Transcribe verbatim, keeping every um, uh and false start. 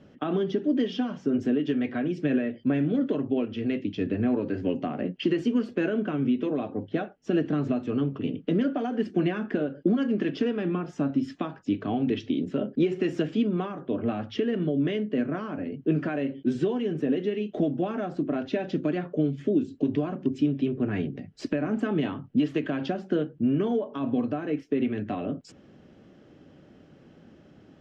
Am început deja să înțelegem mecanismele mai multor boli genetice de neurodezvoltare și desigur sperăm ca în viitorul apropiat să le translaționăm clinic. Emil Palade spunea că una dintre cele mai mari satisfacții ca om de știință este să fii martor la acele momente rare în care zorii înțelegerii coboară asupra ceea ce părea confuz cu doar puțin timp înainte. Speranța mea este că această nouă abordare experimentală